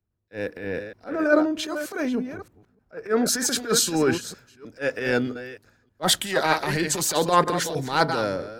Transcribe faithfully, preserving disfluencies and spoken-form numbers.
É, é, a galera não tinha freio. Eu não sei se as pessoas... É, é, acho que a, a rede social dá uma transformada